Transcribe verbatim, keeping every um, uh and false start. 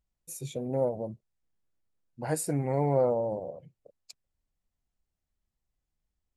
بس شنوع برضه. بحس ان هو